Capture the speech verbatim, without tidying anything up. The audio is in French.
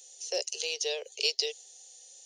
The leader est de